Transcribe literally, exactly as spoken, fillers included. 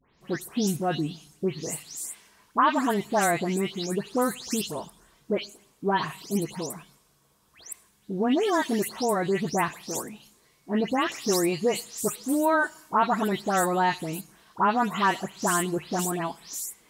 his twin brother exist. Abraham and Sarah, as I mentioned, were the first people that laughed in the Torah. When they laugh in the Torah, there's a backstory. And the backstory is this. Before Abraham and Sarah were laughing, Abraham had a son with someone else.